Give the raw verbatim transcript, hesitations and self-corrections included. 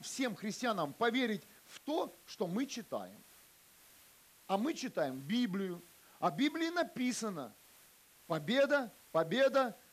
всем христианам поверить в то, что мы читаем. А мы читаем Библию. А в Библии написано: победа, победа,